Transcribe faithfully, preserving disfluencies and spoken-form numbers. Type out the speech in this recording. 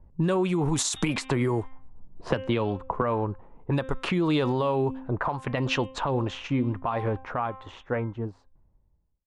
"Know you who speaks to you?" said the old crone, in the peculiar low and confidential tone assumed by her tribe to strangers.